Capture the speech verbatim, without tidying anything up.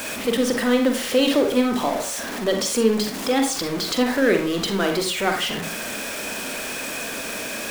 It was a kind of fatal impulse that seemed destined to hurry me to my destruction.